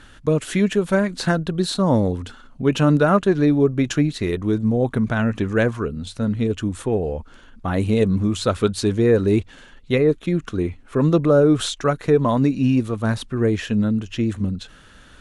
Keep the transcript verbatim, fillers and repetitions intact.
But future facts had to be solved, which undoubtedly would be treated with more comparative reverence than heretofore by him who suffered severely, yea acutely, from the blow struck him on the eve of aspiration and achievement.